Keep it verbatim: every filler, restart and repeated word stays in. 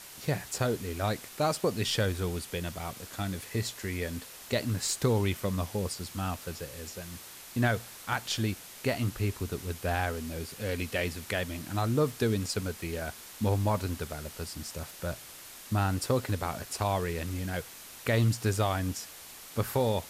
Yeah, totally. Like, that's what this show's always been about, the kind of history and getting the story from the horse's mouth as it is. And, you know, actually getting people that were there in those early days of gaming. And I love doing some of the uh, more modern developers and stuff. But, man, talking about Atari and, you know, games designed before